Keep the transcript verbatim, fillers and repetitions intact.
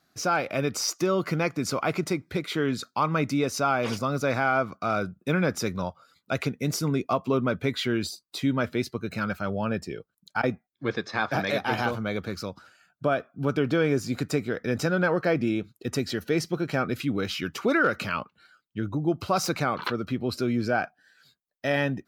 D S I, and it's still connected. So I could take pictures on my D S I, and as long as I have an internet signal, I can instantly upload my pictures to my Facebook account if I wanted to. I with its half a megapixel. I, I half a megapixel. But what they're doing is you could take your Nintendo Network I D. It takes your Facebook account if you wish, your Twitter account, your Google Plus account for the people who still use that, and